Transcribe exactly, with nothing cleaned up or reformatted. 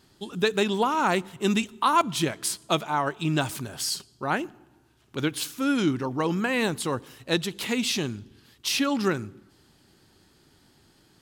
They lie in the objects of our enoughness, right? Whether it's food or romance or education, children.